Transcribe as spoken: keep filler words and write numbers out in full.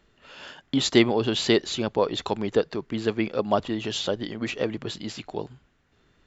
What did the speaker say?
its statement also said Singapore is committed to preserving a multiracial society in which every person is equal